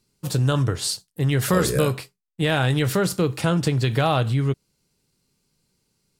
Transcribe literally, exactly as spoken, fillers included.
to numbers. In your first oh, yeah. book, yeah, in your first book, Counting to God, you